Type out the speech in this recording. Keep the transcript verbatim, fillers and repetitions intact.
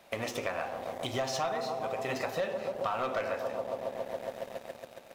en este canal. Y ya sabes lo que tienes que hacer para no perderte.